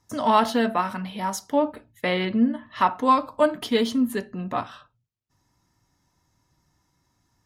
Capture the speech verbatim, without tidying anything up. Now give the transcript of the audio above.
Orte waren Hersbruck, Velden, Happurg und Kirchen-Sittenbach.